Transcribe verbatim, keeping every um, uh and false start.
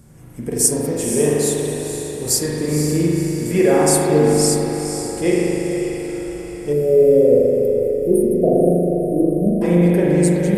Impressão frente e verso, você tem que virar as folhas, ok? É, não tem mecanismo de